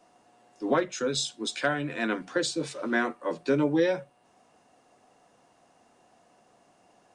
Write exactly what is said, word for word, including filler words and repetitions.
The waitress was carrying an impressive amount of dinnerware.